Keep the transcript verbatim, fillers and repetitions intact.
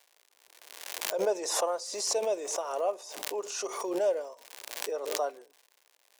Ama di tefransist ama di taɛrabt ur ttcuḥḥun ara iṛeṭṭalen.